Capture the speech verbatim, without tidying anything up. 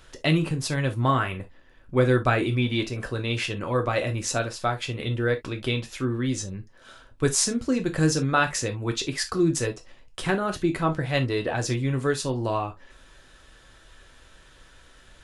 Any concern of mine, whether by immediate inclination or by any satisfaction indirectly gained through reason, but simply because a maxim which excludes it cannot be comprehended as a universal law,